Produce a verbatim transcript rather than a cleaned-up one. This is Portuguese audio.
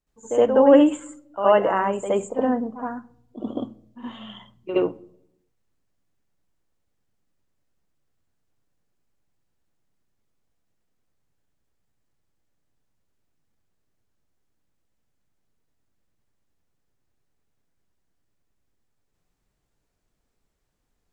C dois. Olha, ah, isso é estranho, tá? Eu,